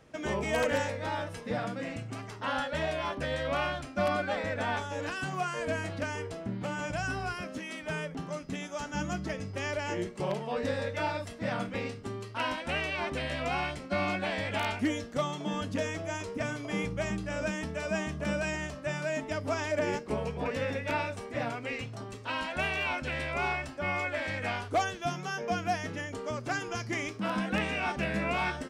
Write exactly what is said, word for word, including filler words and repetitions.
Como llegaste a mí, aléjate bandolera. Me la voy a echar para vacilar contigo la noche entera. Y como llegaste a mí, aléjate bandolera. Y como llegaste a mí, vente, vente, vente, vente, vente afuera. Y como llegaste a mí, aléjate bandolera. Con los mambos leyen gozando aquí, aléjate bandolera.